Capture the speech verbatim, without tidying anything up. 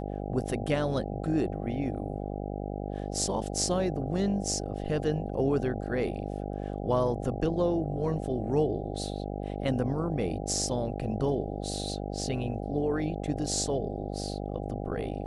with the gallant good Ryu. Soft sigh the winds of heaven o'er their grave, while the billow mournful rolls, and the mermaid's song condoles, singing glory to the souls of the brave.